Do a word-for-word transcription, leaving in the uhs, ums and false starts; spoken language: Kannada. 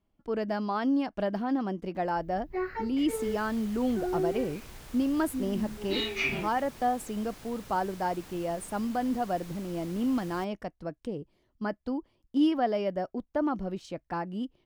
ಪುರದ ಮಾನ್ಯ ಪ್ರಧಾನಮಂತ್ರಿಗಳಾದ ಲೀ ಸಿಯಾನ್ ಲೂಂಗ್ ಅವರೇ, ನಿಮ್ಮ ಸ್ನೇಹಕ್ಕೆ, ಭಾರತ-ಸಿಂಗಪೂರ್ ಪಾಲುದಾರಿಕೆಯ ಸಂಬಂಧ ವರ್ಧನೆಯ ನಿಮ್ಮ ನಾಯಕತ್ವಕ್ಕೆ ಮತ್ತು ಈ ವಲಯದ ಉತ್ತಮ ಭವಿಷ್ಯಕ್ಕಾಗಿ